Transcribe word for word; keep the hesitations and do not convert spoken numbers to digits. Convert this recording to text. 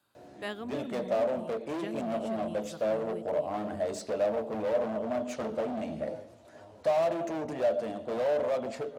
के तारों पे एक ही नगमा बजता है, वो कुरान है, इसके अलावा कोई और नगमा छिड़ता ही नहीं है। तार ही टूट जाते हैं, कोई और रग